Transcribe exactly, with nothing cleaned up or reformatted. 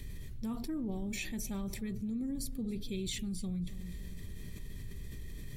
Doctor Walsh has authored numerous publications on